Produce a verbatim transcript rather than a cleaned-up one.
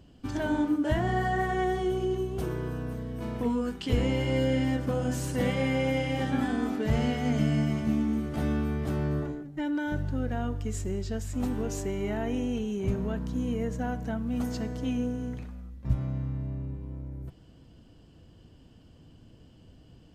Também porque você não vem. É natural que seja assim, você aí, eu aqui, exatamente aqui.